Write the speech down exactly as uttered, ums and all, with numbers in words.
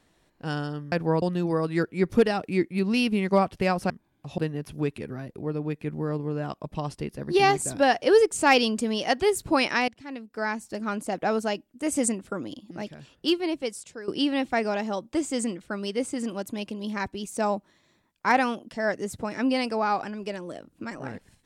Um, world, whole new world. You're you're put out. You you leave and you go out to the outside. Then it's wicked, right? We're the wicked world. We're the apostates. Everything. Yes, like that. But it was exciting to me. At this point, I had kind of grasped the concept. I was like, "This isn't for me." Okay. Like, even if it's true, even if I go to hell, this isn't for me. This isn't what's making me happy. So, I don't care at this point. I'm gonna go out and I'm gonna live my life. Right.